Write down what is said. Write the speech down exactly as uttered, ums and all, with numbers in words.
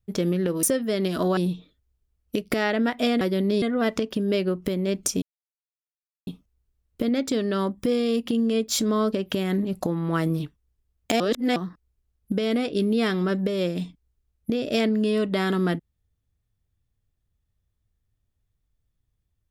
Museveni owacho i kare ma en wacho ni rwatte ki mego Peneti. Peneti onongo pe ki ngec mo keken i kom mwanyi. En bene i niang maber ni en ngeo dano ma